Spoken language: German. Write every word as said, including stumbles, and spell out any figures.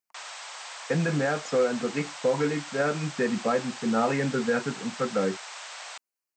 Ende März soll ein Bericht vorgelegt werden, der die beiden Szenarien bewertet und vergleicht.